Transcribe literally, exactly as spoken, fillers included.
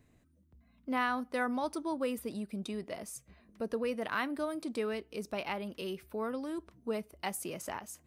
Now, there are multiple ways that you can do this, but the way that I'm going to do it is by adding a for loop with S C S S.